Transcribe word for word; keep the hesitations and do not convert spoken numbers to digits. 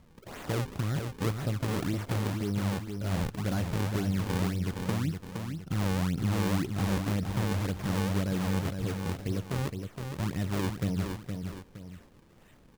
play smart with something that we started doing, uh, that I started doing during the team. Um, we, I had told ahead of time what I wanted to look for in every film.